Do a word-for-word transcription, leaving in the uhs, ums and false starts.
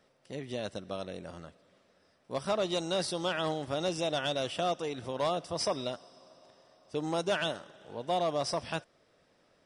كيف جاءت البغلة إلى هناك؟ وخرج الناس معه فنزل على شاطئ الفرات فصلى، ثم دعا وضرب صفحة